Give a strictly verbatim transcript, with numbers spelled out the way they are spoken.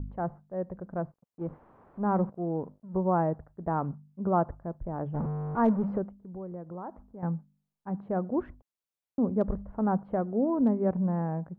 часто это как раз-таки на руку бывает, когда гладкая пряжа. Ади все-таки более гладкие, а чиагушки, ну, я просто фанат чиагу, наверное,